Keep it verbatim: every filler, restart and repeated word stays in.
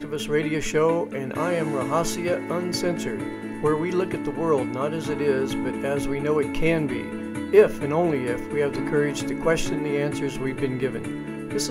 Activist Radio Show, and I am Rahasia Uncensored, where we look at the world not as it is, but as we know it can be, if and only if we have the courage to question the answers we've been given.